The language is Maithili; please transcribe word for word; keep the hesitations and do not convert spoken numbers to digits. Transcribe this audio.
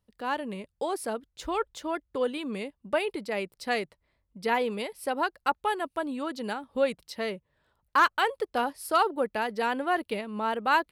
कारणे ओसब छोट छोट टोलीमे बँटि जाइत छथि जाहिमे सभक अपन अपन योजना होइत छै आ अन्ततः सबगोटा जानवरकेँ मारबाक